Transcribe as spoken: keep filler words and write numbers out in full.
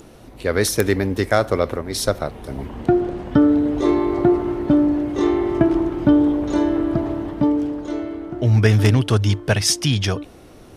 che aveste dimenticato la promessa fattami. Un benvenuto di prestigio